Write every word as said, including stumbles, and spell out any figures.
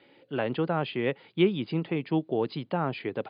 兰州大学也已经退出国际大学的